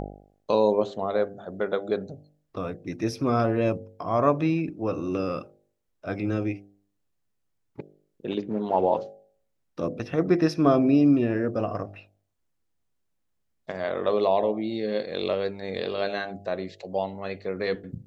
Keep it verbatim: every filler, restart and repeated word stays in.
اه بسمع راب، بحب الراب جدا. طيب بتسمع راب عربي ولا أجنبي؟ الاتنين مع بعض. طب بتحب تسمع مين من الراب العربي؟ آه، الراب العربي، آه، الأغاني الغني عن التعريف طبعا، ملك الراب.